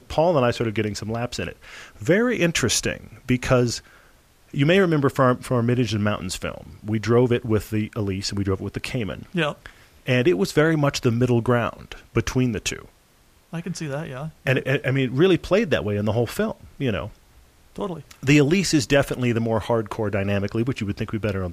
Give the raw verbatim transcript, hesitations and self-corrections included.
Paul and I started getting some laps in it. Very interesting, because you may remember from our, from our Mid-Engine Mountains film, we drove it with the Elise and we drove it with the Cayman. Yeah. And it was very much the middle ground between the two. I can see that, yeah. And it, I mean, it really played that way in the whole film, you know. Totally. The Elise is definitely the more hardcore dynamically, which you would think would be better on